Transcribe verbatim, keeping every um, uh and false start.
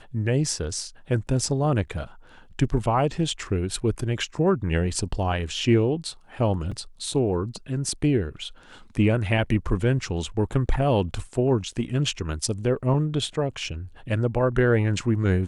Nasus, and Thessalonica, to provide his troops with an extraordinary supply of shields, helmets, swords, and spears. The unhappy provincials were compelled to forge the instruments of their own destruction, and the barbarians removed